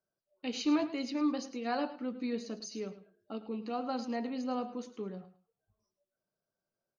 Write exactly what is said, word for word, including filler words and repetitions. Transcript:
Així mateix va investigar la propiocepció, el control dels nervis de la postura.